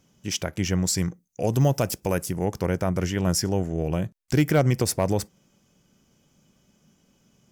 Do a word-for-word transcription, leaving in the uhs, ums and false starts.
tiež taký, že musím odmotať pletivo, ktoré tam drží len silou vôle. Trikrát mi to spadlo.